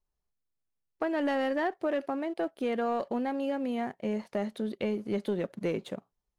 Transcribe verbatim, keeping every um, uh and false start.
Bueno, la verdad, por el momento quiero, una amiga mía está estu- eh, ya estudió, de hecho.